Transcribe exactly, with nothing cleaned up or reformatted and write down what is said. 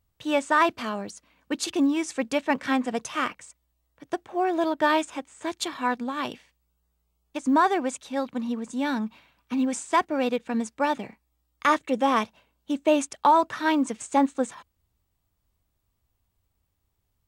P S I powers, which he can use for different kinds of attacks. But the poor little guy's had such a hard life. His mother was killed when he was young, and he was separated from his brother. After that, he faced all kinds of senseless